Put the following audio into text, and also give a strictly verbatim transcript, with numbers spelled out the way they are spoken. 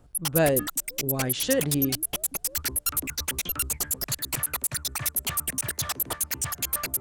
But why should he?